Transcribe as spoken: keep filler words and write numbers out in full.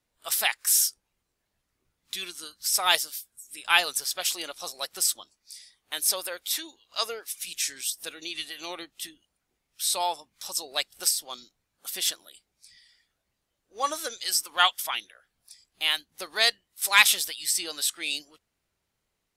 effects due to the size of the islands, especially in a puzzle like this one. And so there are two other features that are needed in order to solve a puzzle like this one efficiently. One of them is the route finder, and the red flashes that you see on the screen